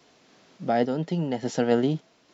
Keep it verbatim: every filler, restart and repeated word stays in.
but I don't think necessarily